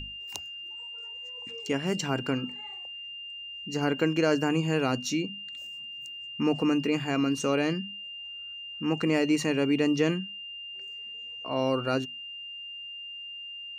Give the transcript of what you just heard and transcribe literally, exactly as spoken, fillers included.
क्या है? झारखंड। झारखंड की राजधानी है रांची। मुख्यमंत्री हैं हेमंत सोरेन। मुख्य न्यायाधीश हैं रवि रंजन। और राज